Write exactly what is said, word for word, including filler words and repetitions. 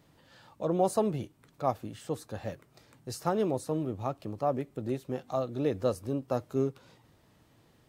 और मौसम भी काफ़ी शुष्क है। स्थानीय मौसम विभाग के मुताबिक प्रदेश में अगले दस दिन तक